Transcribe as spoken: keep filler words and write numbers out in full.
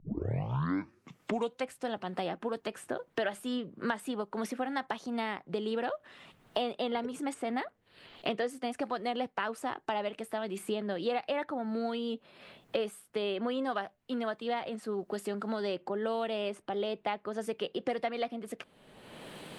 puro texto en la pantalla, puro texto, pero así masivo, como si fuera una página de libro en, en la misma escena. Entonces tenías que ponerle pausa para ver qué estaba diciendo. Y era, era como muy, este, muy innova, innovativa en su cuestión como de colores, paleta, cosas de que... Pero también la gente se